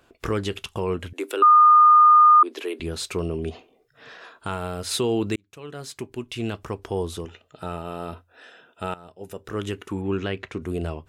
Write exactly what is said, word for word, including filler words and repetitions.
project called Develop with Radio Astronomy. Uh, so they told us to put in a proposal uh, uh, of a project we would like to do in our